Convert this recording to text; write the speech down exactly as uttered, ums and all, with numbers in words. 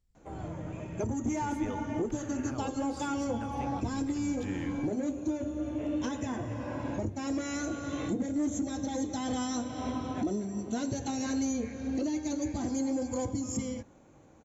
Kemudian untuk tuntutan lokal kami menuntut agar pertama Gubernur Sumatera Utara menandatangani kenaikan upah minimum provinsi.